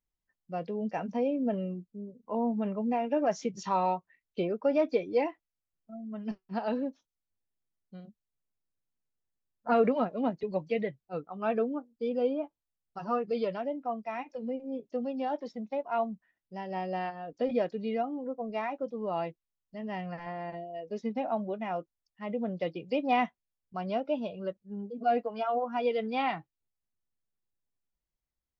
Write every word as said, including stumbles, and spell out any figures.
và tôi cũng cảm thấy mình, ô mình cũng đang rất là xịn sò, kiểu có giá trị á. Ờ, mình ừ. Ừ. Ừ, đúng rồi, đúng rồi, trụ cột gia đình, ừ ông nói đúng á, chí lý á. Mà thôi bây giờ nói đến con cái, tôi mới tôi mới nhớ, tôi xin phép ông là là là tới giờ tôi đi đón đứa con gái của tôi rồi, nên là là tôi xin phép ông, bữa nào hai đứa mình trò chuyện tiếp nha, mà nhớ cái hẹn lịch đi bơi cùng nhau hai gia đình nha.